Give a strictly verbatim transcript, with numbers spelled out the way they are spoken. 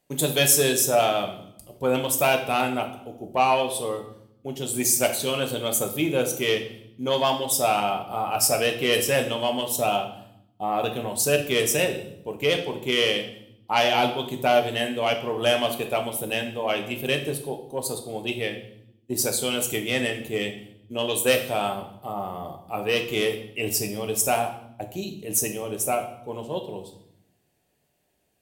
Muchas veces uh, podemos estar tan ocupados o muchas distracciones en nuestras vidas que no vamos a, a, a saber qué es Él, no vamos a, a reconocer qué es Él. ¿Por qué? Porque hay algo que está viniendo, hay problemas que estamos teniendo, hay diferentes co- cosas, como dije, distracciones que vienen que no los deja uh, a ver que el Señor está aquí, el Señor está con nosotros.